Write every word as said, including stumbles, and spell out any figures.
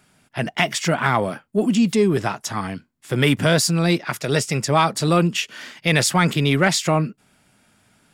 An extra hour. What would you do with that time? For me personally, after listening to Out to Lunch in a swanky new restaurant,